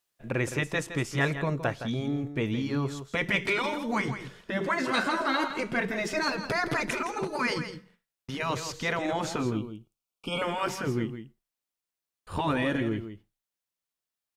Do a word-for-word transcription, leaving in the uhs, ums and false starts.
Receta especial con tajín, pedidos. Pepe Club, güey. Te puedes bajar una app y pertenecer al Pepe Club, güey. Dios, qué hermoso, güey. Qué hermoso, güey. Joder, güey.